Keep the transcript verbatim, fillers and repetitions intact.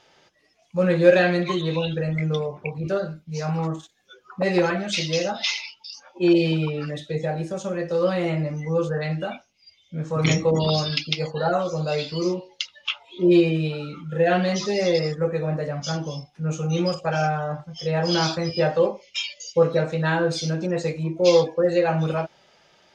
Bueno, yo realmente llevo emprendiendo poquito, digamos medio año si llega, y me especializo sobre todo en embudos de venta. Me formé con Quique Jurado, con David Turu, y realmente es lo que comenta Gianfranco. Nos unimos para crear una agencia top, porque al final, si no tienes equipo, puedes llegar muy rápido